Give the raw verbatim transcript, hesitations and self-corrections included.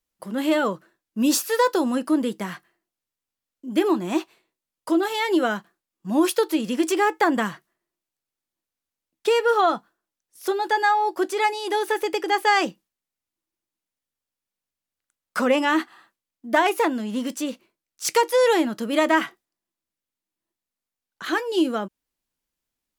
この部屋を密室だと思い込んでいた。でもね、この部屋にはもう一つ入り口があったんだ。警部補、その棚をこちらに移動させてください。これがだいさんの入り口、地下通路への扉だ。犯人は